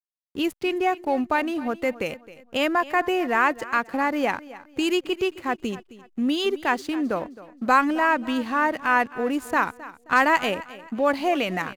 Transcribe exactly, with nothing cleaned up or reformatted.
East India company ᱦᱚᱛᱮᱛᱮ ᱮᱢ ᱟᱠᱟᱫᱮ ᱨᱟᱡᱽ ᱟᱠᱷᱲᱟ ᱨᱮᱭᱟᱜ ᱛᱤᱨᱤᱠᱤᱴᱤ ᱠᱷᱟᱹᱛᱤᱨ ᱢᱤᱨ ᱠᱟᱥᱤᱢ ᱫᱚ ᱵᱟᱝᱞᱟ, ᱵᱤᱦᱟᱨ ᱟᱨ ᱳᱲᱤᱥᱟ ᱟᱲᱟᱜ ᱮ ᱵᱚᱲᱦᱮ ᱞᱮᱱᱟ ᱾